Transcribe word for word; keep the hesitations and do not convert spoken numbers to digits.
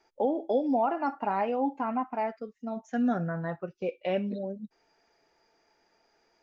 Ou ou mora na praia ou tá na praia todo final de semana, né, porque é muito